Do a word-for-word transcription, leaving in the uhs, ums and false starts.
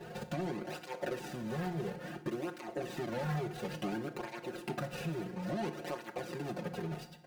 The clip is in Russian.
Теперь, что россияне при этом усираются, что они против стукачей. Вот в чем непоследовательность.